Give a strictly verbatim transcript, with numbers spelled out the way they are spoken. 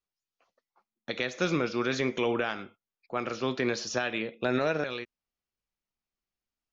Aquestes mesures inclouran, quan resulti necessari, la no realització